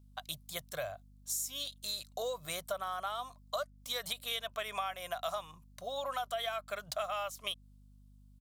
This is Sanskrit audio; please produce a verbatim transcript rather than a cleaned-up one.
इत्यत्र सी ई ओ वेतनानाम् अत्यधिकेन परिमाणेन अहं पूर्णतया क्रुद्धः अस्मि।